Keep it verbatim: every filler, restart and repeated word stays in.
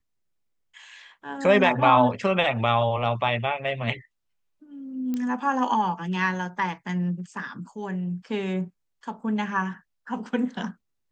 เออช่วยแล้วพอแบ่งเบาช่วยแบ่งเบาเราไปบ้างได้ไหมอืมแล้วพอเราออกอะงานเราแตกเป็นสามคนคือขอบคุณนะคะขอบคุณค่ะ